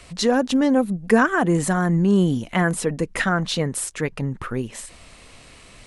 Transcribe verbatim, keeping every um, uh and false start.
"Judgment of God is on me," answered the conscience-stricken priest.